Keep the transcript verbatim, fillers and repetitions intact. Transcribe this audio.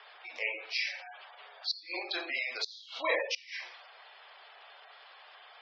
the H, seemed to be the switch